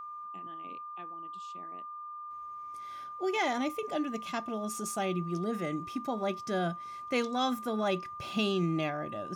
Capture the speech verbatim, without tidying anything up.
and I, I wanted to share it. Well, yeah, and I think under the capitalist society we live in, people like to, they love the, like, pain narratives.